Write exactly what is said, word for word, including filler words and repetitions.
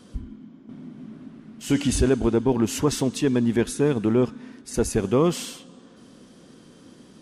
Ceux qui célèbrent d'abord le soixantième anniversaire de leur sacerdoce,